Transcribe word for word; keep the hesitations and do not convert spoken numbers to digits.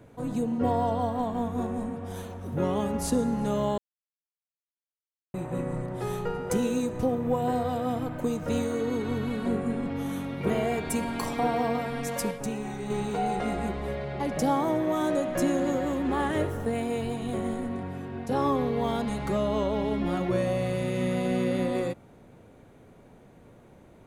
You more want to know deeper work with you, ready cause to deep. I don't wanna do my thing, don't wanna go my way.